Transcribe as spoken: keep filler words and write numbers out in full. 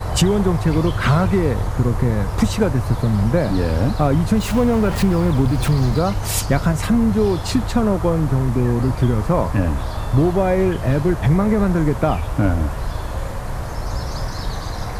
지원 정책으로 강하게 그렇게 푸시가 됐었었는데 예. 아, 이천십오 년 같은 경우에 모디 총리가 약 한 삼조 칠천억 원 정도를 들여서 예. 모바일 앱을 백만 개 만들겠다. 예.